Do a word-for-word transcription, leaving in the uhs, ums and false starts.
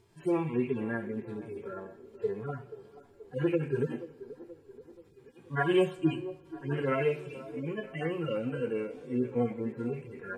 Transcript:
விஷயம் வைக்கணும் அப்படின்னு சொல்லி கேட்குறாங்க. சரிங்களா? அதுக்கடுத்தது நிறைய ஸ்பீட், இதுக்கு நிறைய ஸ்பீட் என்ன டைம்ல வந்து அது இருக்கும் அப்படின்னு சொல்லி கேட்குறாங்க.